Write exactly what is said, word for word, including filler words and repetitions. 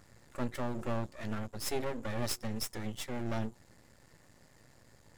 control growth and are considered by residents to ensure land